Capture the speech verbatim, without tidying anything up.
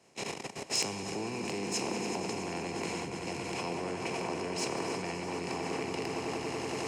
Some boom gates are automatic and powered, others are manually operated.